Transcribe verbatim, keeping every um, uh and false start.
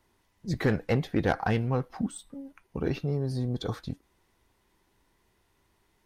Sie können entweder einmal pusten oder ich nehme Sie mit auf die